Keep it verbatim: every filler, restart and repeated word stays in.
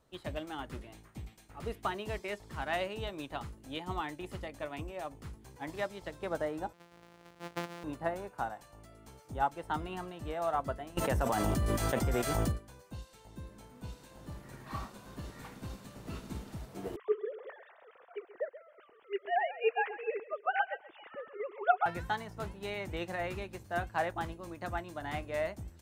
की शक्ल में आ चुके हैं। अब इस पानी का टेस्ट खारा है या मीठा, ये हम आंटी से चेक करवाएंगे। अब आंटी आप ये चख के बताइएगा मीठा है या खारा है। ये आपके सामने ही हमने किया है और आप बताएंगे कैसा पानी है। चख के देखिए। पाकिस्तान इस वक्त ये देख रहा है कि किस तरह खारे पानी को मीठा पानी बनाया गया है।